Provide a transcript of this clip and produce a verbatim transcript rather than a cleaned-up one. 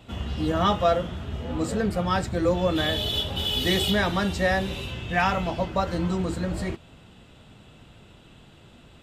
यहाँ पर मुस्लिम समाज के लोगों ने देश में अमन चैन, प्यार, मोहब्बत हिंदू मुस्लिम से